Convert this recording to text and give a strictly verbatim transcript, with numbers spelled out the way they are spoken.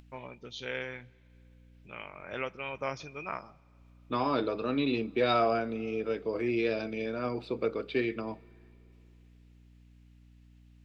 No, entonces, no, el otro no estaba haciendo nada. No, el otro ni limpiaba, ni recogía, ni era un super cochino.